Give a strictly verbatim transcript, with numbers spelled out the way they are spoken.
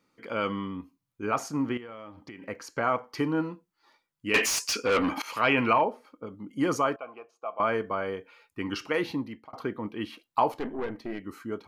ähm, lassen wir den Expertinnen jetzt ähm, freien Lauf. Ähm, ihr seid dann jetzt dabei bei den Gesprächen, die Patrick und ich auf dem O M T geführt